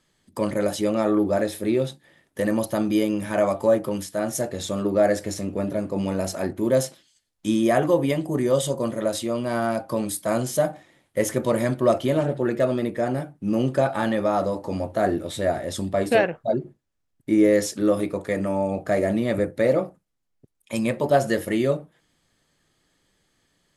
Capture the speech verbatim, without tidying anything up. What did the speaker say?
Con relación a lugares fríos, tenemos también Jarabacoa y Constanza, que son lugares que se encuentran como en las alturas. Y algo bien curioso con relación a Constanza es que, por ejemplo, aquí en la República Dominicana nunca ha nevado como tal. O sea, es un país Claro. tropical y es lógico que no caiga nieve, pero en épocas de frío